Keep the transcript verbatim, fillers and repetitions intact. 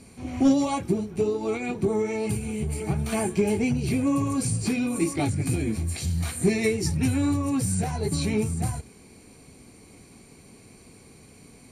What would the world break? I'm not getting used to. These guys can move. This new solitude.